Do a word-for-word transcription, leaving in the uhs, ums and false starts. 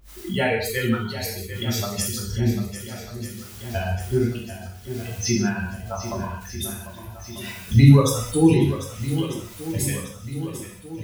järjestelmällisesti ja samistisesti pyrkitään etsimään tapaa. Viulasta tuli, viulasta tuli, viulasta tuli.